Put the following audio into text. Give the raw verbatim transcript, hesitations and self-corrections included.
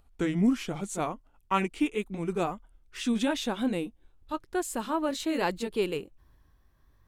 तैमूरशाहचा आणखी एक मुलगा शुजा शाहने फक्त सहा वर्षे राज्य केले.